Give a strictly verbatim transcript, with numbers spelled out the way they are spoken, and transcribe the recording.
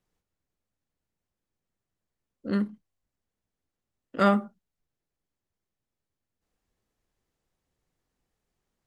مم. اه.